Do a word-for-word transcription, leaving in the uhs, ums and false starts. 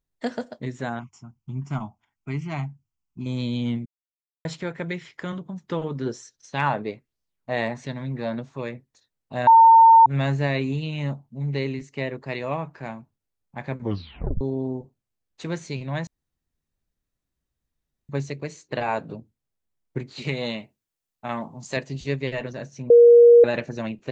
Exato. Então, pois é. E acho que eu acabei ficando com todas, sabe? É, se eu não me engano, foi. Mas aí, um deles, que era o Carioca, acabou. Tipo assim, não é foi sequestrado, porque ah, um certo dia vieram assim, a galera fazer uma entrega.